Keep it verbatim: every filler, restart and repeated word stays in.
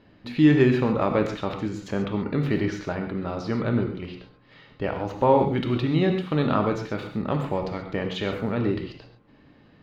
Mit viel Hilfe und Arbeitskraft dieses Zentrum im Felix-Klein-Gymnasium ermöglicht. Der Aufbau wird routiniert von den Arbeitskräften am Vortag der Entschärfung erledigt.